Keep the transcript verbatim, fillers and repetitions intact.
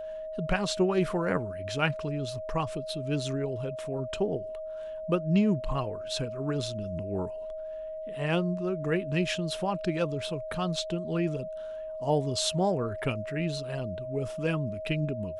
had passed away forever, exactly as the prophets of Israel had foretold. But new powers had arisen in the world, and the great nations fought together so constantly that all the smaller countries, and with them the kingdom of